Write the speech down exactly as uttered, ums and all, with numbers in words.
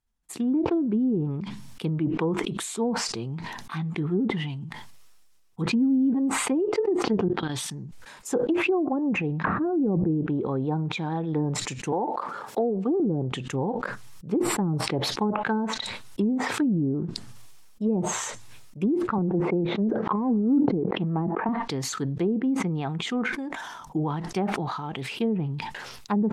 This little being can be both exhausting and bewildering. What do you even say to this little person? So if you're wondering how your baby or young child learns to talk or will learn to talk, this Sound Steps podcast is for you. Yes, these conversations are rooted in my practice with babies and young children who are deaf or hard of hearing. And the